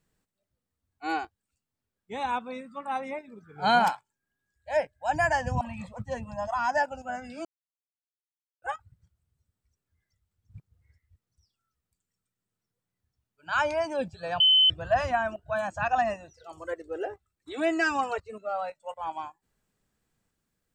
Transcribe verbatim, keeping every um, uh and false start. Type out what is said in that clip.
ஏய் அப்ப இது சொல்ற அதை ஏறி கொடுத்துரு. ஆ ஏய் வண்ணாடா இது உங்களுக்கு சொத்து கேக்குறான் அதே கொடுக்குறாங்க. நான் எழுதி வச்சில என் பேர்ல என் சகலம் எழுதி வச்சிருக்கான் முன்னாடி பேர்ல. இவன் என்ன வச்சுன்னு சொல்றான்.